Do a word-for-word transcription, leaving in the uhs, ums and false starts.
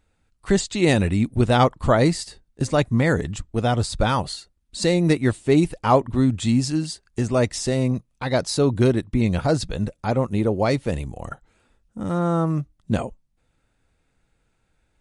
Christianity without Christ is like marriage without a spouse. Saying that your faith outgrew Jesus is like saying, I got so good at being a husband, I don't need a wife anymore. Um, no.